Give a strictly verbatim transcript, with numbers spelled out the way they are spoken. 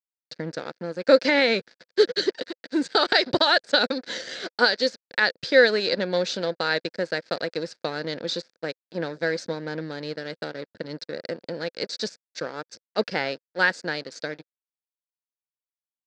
turns off, and I was like, "Okay." So I bought some, uh, just at purely an emotional buy because I felt like it was fun, and it was just, like, you know, a very small amount of money that I thought I'd put into it, and and, like, it's just dropped. Okay, last night it started